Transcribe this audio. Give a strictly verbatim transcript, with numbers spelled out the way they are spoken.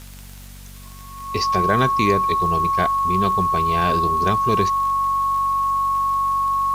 Esta gran actividad económica vino acompañada de un gran florecimiento